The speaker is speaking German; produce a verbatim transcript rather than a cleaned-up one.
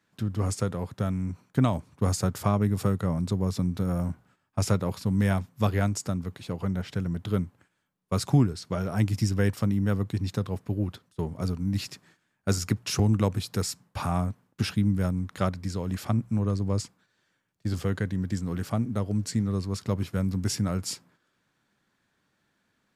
du, du hast halt auch dann, genau, du hast halt farbige Völker und sowas und äh, hast halt auch so mehr Varianz dann wirklich auch in der Stelle mit drin. Was cool ist, weil eigentlich diese Welt von ihm ja wirklich nicht darauf beruht. So, also nicht, also es gibt schon, glaube ich, dass paar beschrieben werden, gerade diese Olifanten oder sowas. Diese Völker, die mit diesen Olifanten da rumziehen oder sowas, glaube ich, werden so ein bisschen als